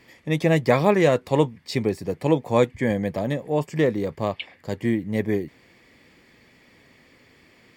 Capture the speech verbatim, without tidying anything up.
이렇게나 야갈이야 톨업 침벌스다 톨업 거학교에 다니 오스트레일리아 파 가두 네베